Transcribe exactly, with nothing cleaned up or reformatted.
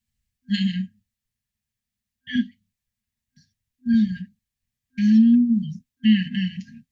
네. 음. 음. 음음.